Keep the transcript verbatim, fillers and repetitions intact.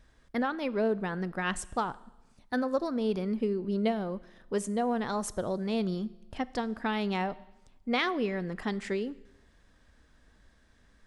And on they rode round the grass plot. And the little maiden, who, we know, was no one else but old Nanny, kept on crying out, "Now we are in the country."